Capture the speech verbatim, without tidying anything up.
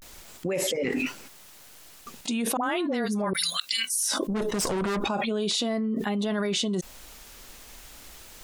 within. Do you find there's more reluctance with this older population and generation to